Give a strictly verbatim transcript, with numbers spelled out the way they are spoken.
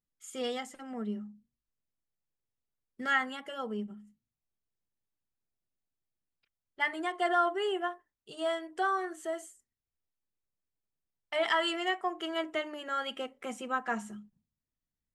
Sí, ella se murió. No, la niña quedó viva. La niña quedó viva y entonces, eh, adivina con quién él terminó de que, que se iba a casa.